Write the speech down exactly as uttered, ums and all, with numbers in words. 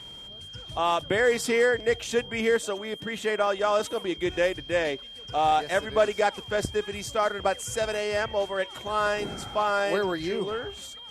Uh, Barry's here. Nick should be here, so we appreciate all y'all. It's going to be a good day today. Uh, yes, everybody got the festivities started about seven a.m. over at Klein's Fine Where were you? Jewelers.